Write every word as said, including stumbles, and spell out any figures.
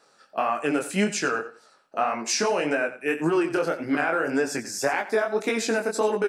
uh, in the future, um, showing that it really doesn't matter in this exact application if it's a little bit